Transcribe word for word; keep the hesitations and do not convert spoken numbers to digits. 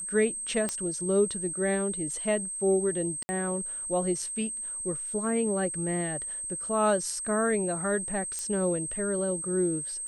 great chest was low to the ground, his head forward and down, while his feet were flying like mad, the claws scarring the hard-packed snow in parallel grooves.